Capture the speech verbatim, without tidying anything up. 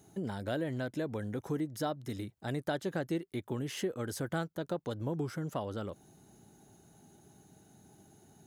नागालँडांतल्या बंडखोरीक जाप दिली आनी ताचेखातीर एकुणीसशें अडसठांत ताका पद्मभूषण फावो जालो.